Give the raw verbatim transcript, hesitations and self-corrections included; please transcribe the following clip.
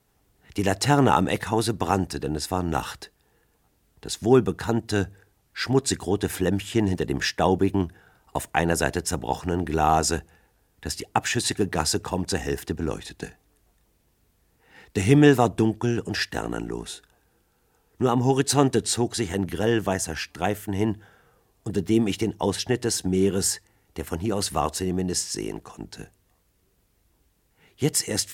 Die Laterne am Eckhause brannte, denn es war Nacht. Das wohlbekannte, schmutzig-rote Flämmchen hinter dem staubigen, auf einer Seite zerbrochenen Glase, das die abschüssige Gasse kaum zur Hälfte beleuchtete. Der Himmel war dunkel und sternenlos. Nur am Horizonte zog sich ein grellweißer Streifen hin, unter dem ich den Ausschnitt des Meeres, der von hier aus wahrzunehmen ist, sehen konnte. Jetzt erst